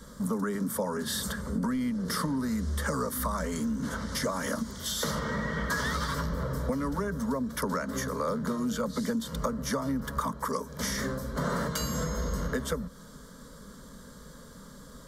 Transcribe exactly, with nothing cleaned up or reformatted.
The rainforest breed truly terrifying giants. When a red-rumped tarantula goes up against a giant cockroach, it's a